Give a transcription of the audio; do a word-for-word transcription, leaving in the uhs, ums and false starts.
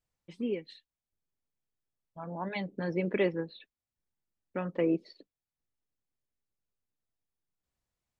dias. Normalmente nas empresas. Pronto, é isso.